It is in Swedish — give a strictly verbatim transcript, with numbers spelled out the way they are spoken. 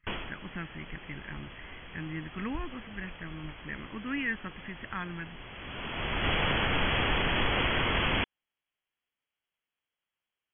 Och sen så gick jag till en, en gynekolog och så berättade jag om de här problemen. Och då är det så att det finns i allmän...